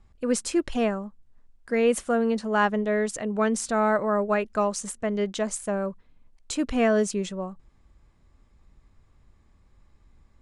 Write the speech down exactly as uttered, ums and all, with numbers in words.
It was too pale, grays flowing into lavenders, and one star or a white gull suspended just so, too pale as usual.